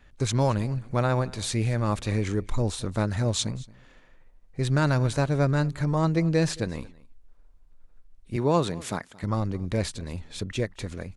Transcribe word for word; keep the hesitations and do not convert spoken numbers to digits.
This morning, when I went to see him after his repulse of Van Helsing, his manner was that of a man commanding destiny. He was, in fact, commanding destiny, subjectively.